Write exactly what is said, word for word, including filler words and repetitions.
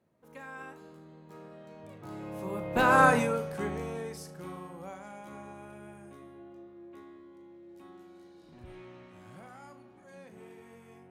For by your grace go I. I will pray.